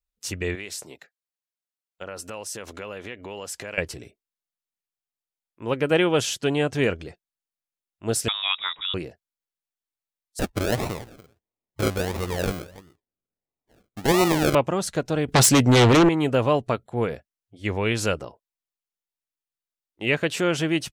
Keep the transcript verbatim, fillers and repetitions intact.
тебе вестник», — раздался в голове голос карателей. «Благодарю вас, что не отвергли», — мысленно я. Был у меня вопрос, который последнее время не давал покоя. Его и задал. «Я хочу оживить